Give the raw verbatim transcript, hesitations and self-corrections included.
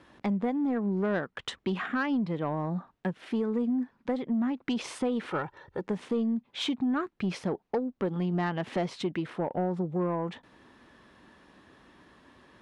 And then there lurked behind it all a feeling that it might be safer that the thing should not be so openly manifested before all the world.